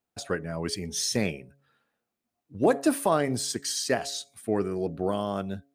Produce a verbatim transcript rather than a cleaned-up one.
right now is insane. What defines success for the LeBron